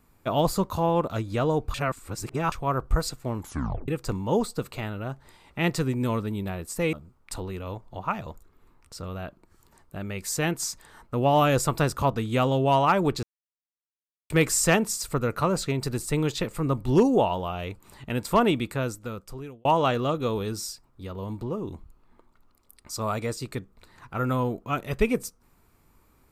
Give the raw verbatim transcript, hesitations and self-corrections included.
Also called a yellow water perciform fruit, native to most of Canada and to the northern United States, Toledo, Ohio. So that that makes sense. The walleye is sometimes called the yellow walleye, which is which makes sense for their color scheme to distinguish it from the blue walleye. And it's funny because the Toledo walleye logo is yellow and blue. So I guess you could, I don't know, I think it's